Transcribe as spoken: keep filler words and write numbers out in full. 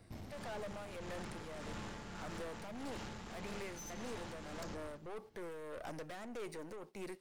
காலமாக என்னன்னு தெரியாது. அந்த தண்ணி அடியில் தண்ணி இருந்ததுனால அந்த போட்டு அந்த பேண்டேஜ் வந்து ஒட்டி இருக்கு.